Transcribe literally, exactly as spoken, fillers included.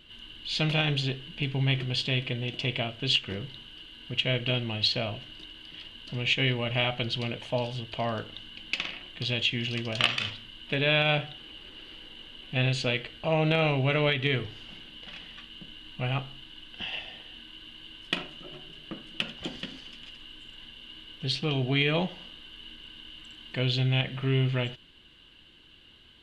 Sometimes it, people make a mistake and they take out this screw, which I've done myself. I'm going to show you what happens when it falls apart, because that's usually what happens. Ta-da! And it's like, oh no, what do I do? Well, this little wheel goes in that groove right there.